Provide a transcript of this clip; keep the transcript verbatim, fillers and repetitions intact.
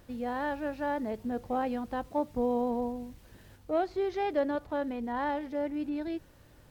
Sillage, Jeannette me croyant à propos, au sujet de notre ménage, je lui dirai